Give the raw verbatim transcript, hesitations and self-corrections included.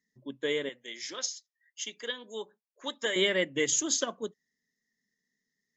cu tăiere de jos și crângul cu tăiere de sus sau cu